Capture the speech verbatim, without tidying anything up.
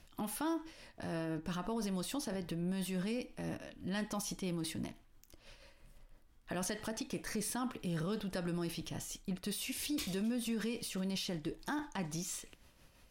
Enfin, euh, par rapport aux émotions, ça va être de mesurer euh, l'intensité émotionnelle. Alors cette pratique est très simple et redoutablement efficace. Il te suffit de mesurer sur une échelle de un à dix